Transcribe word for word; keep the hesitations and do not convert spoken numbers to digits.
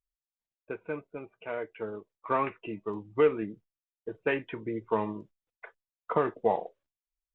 The Simpsons character groundskeeper Willie is said to be from Kirkwall.